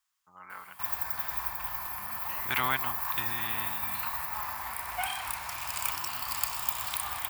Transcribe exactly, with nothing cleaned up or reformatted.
Vale, ahora. Pero bueno, eh,